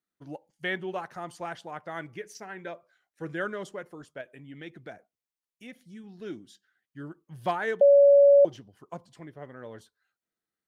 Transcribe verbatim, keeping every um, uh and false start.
FanDuel.com slash locked on. Get signed up for their no sweat first bet, and you make a bet. If you lose, you're viable eligible for up to twenty-five hundred dollars